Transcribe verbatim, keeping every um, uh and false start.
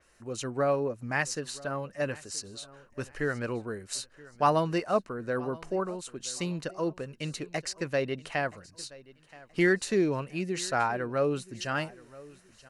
was a row of massive stone edifices with pyramidal roofs, while on the upper there were portals which seemed to open into excavated caverns. Here, too, on either side arose the giant